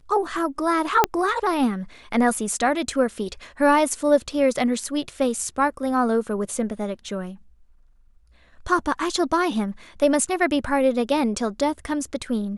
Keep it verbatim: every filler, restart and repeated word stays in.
Oh, how glad, how glad I am!" And Elsie started to her feet, her eyes full of tears and her sweet face sparkling all over with sympathetic joy. "Papa, I shall buy him. They must never be parted again till death comes between."